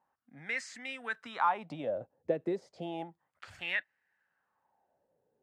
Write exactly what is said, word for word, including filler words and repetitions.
Miss me with the idea that this team can't